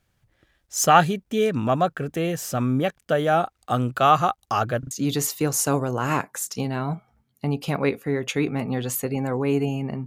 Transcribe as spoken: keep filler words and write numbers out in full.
साहित्ये मम कृते सम्यक्तया अङ्काः आगत् You just feel so relaxed, you know, and you can't wait for your treatment and you're just sitting there waiting and